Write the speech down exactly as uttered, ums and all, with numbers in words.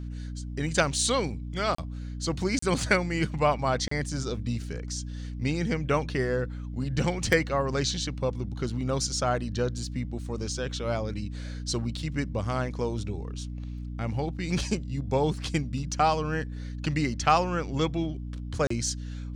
anytime soon. No. So please don't tell me about my chances of defects. Me and him don't care. We don't take our relationship public because we know society judges people for their sexuality, so we keep it behind closed doors. I'm hoping you both can be tolerant, can be a tolerant, liberal place